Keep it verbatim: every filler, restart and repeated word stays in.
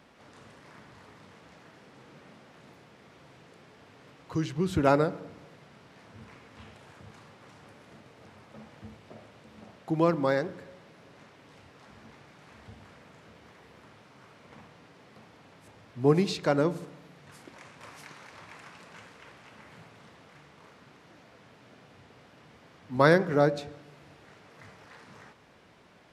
Khushboo सुडाना, Kumar Mayank, Monish कानव, Mayank Raj,